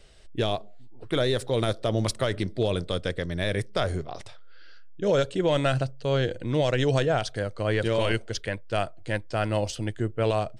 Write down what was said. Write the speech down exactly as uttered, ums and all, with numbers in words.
Ja kyllä I F K näyttää mun mielestä kaikin puolin toi tekeminen erittäin hyvältä. Joo, ja kiva on nähdä toi nuori Juha Jääskä, joka on I F K ykköskenttään kenttään noussut, niin kyllä pelaa,